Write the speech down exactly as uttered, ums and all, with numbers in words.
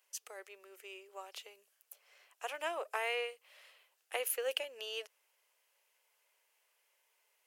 this Barbie movie watching. I don't know, I I feel like I need